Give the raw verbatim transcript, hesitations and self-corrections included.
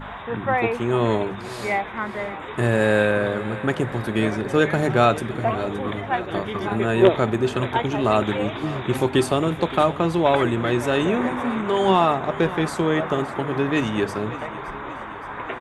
Um pouquinho. É, como é que é em português? Sobrecarregado, sobrecarregado. Tava fazendo, aí eu acabei deixando um pouco de lado ali. E foquei só no tocar o casual ali, mas aí eu não a aperfeiçoei tanto quanto eu deveria, sabe?